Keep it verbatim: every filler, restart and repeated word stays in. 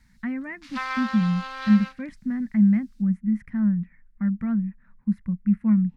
I arrived this evening, and the first man I met was this calender, our brother, who spoke before me.